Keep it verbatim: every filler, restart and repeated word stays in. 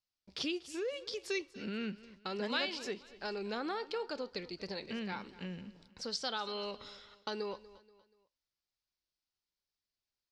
きついきつい、うん、あの前にあのなな教科取ってるって言ったじゃないですか、うんうん、そしたらもうあの